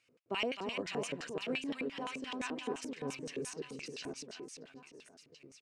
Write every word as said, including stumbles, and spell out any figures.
Viator has over three hundred thousand